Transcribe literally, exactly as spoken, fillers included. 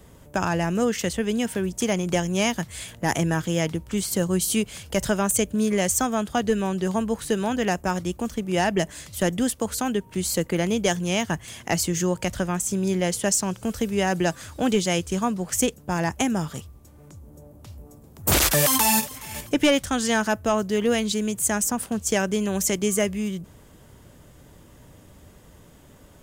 par la Moche Revenue Authority l'année dernière. La M R A a de plus reçu quatre-vingt-sept mille cent vingt-trois demandes de remboursement de la part des contribuables, soit douze pour cent de plus que l'année dernière. À ce jour, quatre-vingt-six mille soixante contribuables ont déjà été remboursés par la M R A. Et puis à l'étranger, un rapport de l'O N G Médecins sans frontières dénonce des abus